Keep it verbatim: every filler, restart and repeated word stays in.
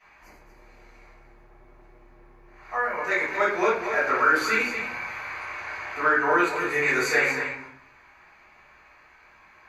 All right, we'll take a quick look at the rear seat. The rear doors continue the same